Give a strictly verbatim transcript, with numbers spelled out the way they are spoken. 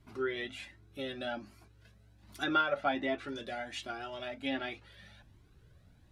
bridge, and um, I modified that from the Dar style. And again, I